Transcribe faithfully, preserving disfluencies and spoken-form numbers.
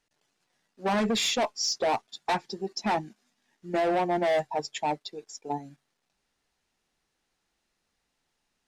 Why the shots stopped after the tenth, no one on Earth has tried to explain.